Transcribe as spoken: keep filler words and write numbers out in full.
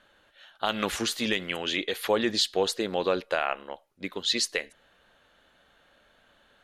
Hanno fusti legnosi e foglie disposte in modo alterno, di consistenza